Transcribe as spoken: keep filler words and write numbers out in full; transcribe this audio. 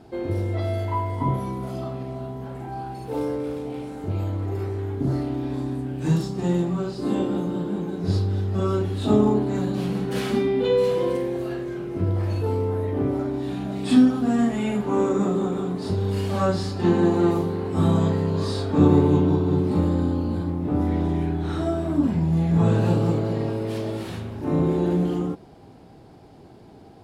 This day was just a token. Too many words are still unspoken. Oh, well.